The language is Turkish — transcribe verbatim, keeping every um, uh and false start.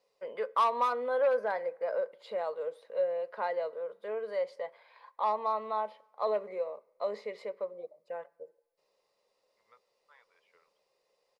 Almanları özellikle şey alıyoruz, e, kale alıyoruz. Diyoruz ya işte Almanlar alabiliyor, alışveriş yapabiliyor. Ben Almanya'da yaşıyorum.